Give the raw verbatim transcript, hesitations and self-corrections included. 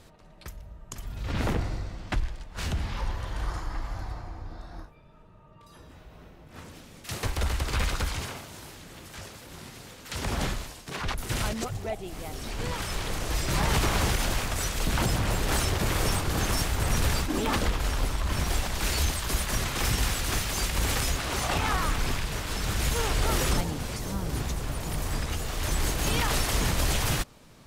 I'm not ready yet.